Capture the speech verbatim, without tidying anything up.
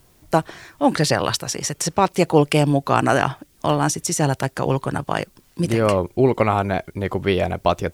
Mutta onko se sellaista siis, että se patja kulkee mukana ja ollaan sitten sisällä taikka ulkona vai mitenkä? Joo, ulkonahan ne niinku vie ne patjat